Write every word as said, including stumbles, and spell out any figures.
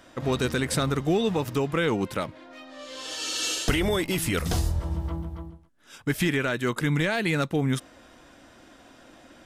Работает Александр Голубов. Доброе утро. Прямой эфир. В эфире радио Крым Реалии. Напомню,